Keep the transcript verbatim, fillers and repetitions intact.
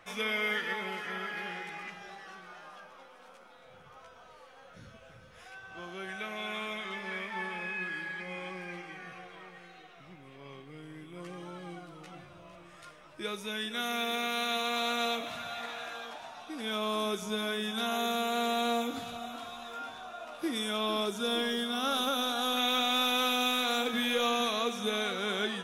يا زينب يا زينب يا زينب يا زينب